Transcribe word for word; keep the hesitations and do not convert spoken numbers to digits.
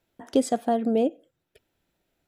کے سفر میں